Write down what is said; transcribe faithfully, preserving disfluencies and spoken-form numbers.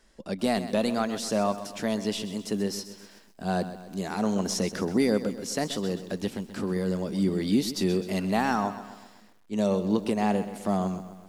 Again, betting on yourself to transition into this, uh, you know, I don't want to say career, but essentially a, a different career than what you were used to. And now, you know, looking at it from